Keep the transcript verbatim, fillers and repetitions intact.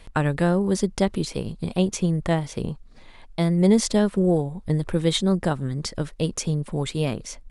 Arago was a deputy in eighteen thirty and Minister of War in the Provisional Government of eighteen forty-eight.